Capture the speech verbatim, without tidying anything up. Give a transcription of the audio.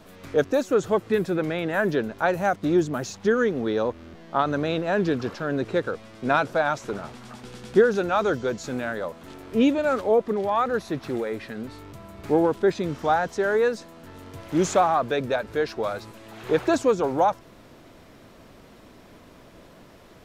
If this was hooked into the main engine, I'd have to use my steering wheel on the main engine to turn the kicker. Not fast enough. Here's another good scenario. Even in open water situations where we're fishing flats areas, you saw how big that fish was. If this was a rough